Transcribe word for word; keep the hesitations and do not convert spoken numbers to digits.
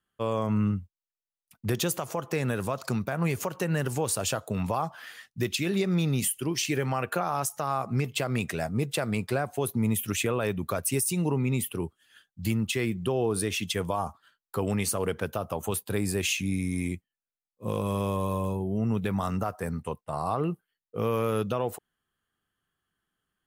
Um, deci ăsta foarte enervat, Câmpeanu, e foarte nervos așa cumva. Deci el e ministru și remarca asta Mircea Miclea. Mircea Miclea a fost ministru și el la educație, singurul ministru din cei douăzeci și ceva, că unii s-au repetat, au fost treizeci și unu de mandate în total, dar au fost